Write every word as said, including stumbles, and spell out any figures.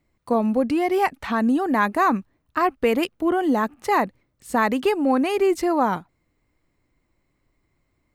Cambodia ᱨᱮᱭᱟᱜ ᱛᱷᱟᱹᱱᱤᱭᱚ ᱱᱟᱜᱟᱢ ᱟᱨ ᱯᱮᱨᱮᱡᱼᱯᱩᱨᱩᱱ ᱞᱟᱠᱪᱟᱨ ᱥᱟᱹᱨᱤᱜᱮ ᱢᱚᱱᱮᱭ ᱨᱤᱡᱷᱟᱹᱣᱟ ᱾